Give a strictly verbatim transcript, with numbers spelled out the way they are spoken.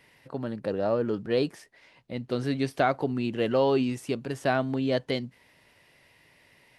como el encargado de los breaks. Entonces yo estaba con mi reloj y siempre estaba muy atento